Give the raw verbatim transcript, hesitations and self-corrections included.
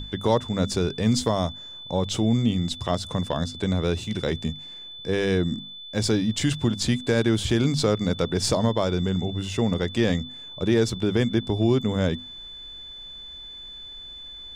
Det er godt, hun har taget ansvar, og tonen i hendes pressekonferencer, den har været helt rigtig. Øh, altså i tysk politik, der er det jo sjældent sådan, at der bliver samarbejdet mellem opposition og regering, og det er altså blevet vendt lidt på hovedet nu her.